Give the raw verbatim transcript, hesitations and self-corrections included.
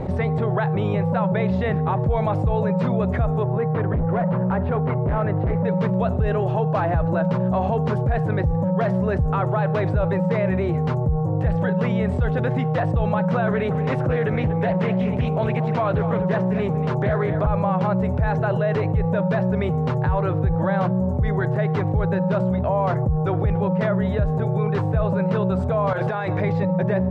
Saint to wrap me in salvation. I pour my soul into a cup of liquid regret. I choke it down and chase it with what little hope I have left. A hopeless pessimist, restless, I ride waves of insanity. Desperately in search of the thief that stole my clarity. It's clear to me that digging deep only gets you farther from destiny. Buried by my haunting past, I let it get the best of me. Out of the ground, we were taken for the dust we are. The wind will carry us to wounded cells and heal the scars. A dying patient, a death